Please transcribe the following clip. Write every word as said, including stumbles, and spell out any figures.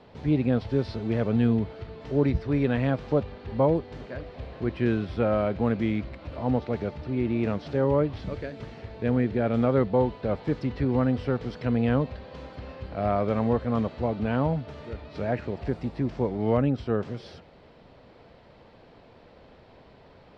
compete against this, we have a new forty-three and a half foot boat, okay. which is uh, going to be almost like a three eighty-eight on steroids. Okay. Then we've got another boat, uh, fifty-two running surface coming out uh, that I'm working on the plug now. Good. It's an actual fifty-two foot running surface.